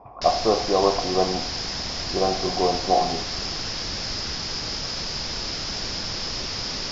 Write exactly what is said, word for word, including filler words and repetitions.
after a few hours you want, you want to go and smoke on it.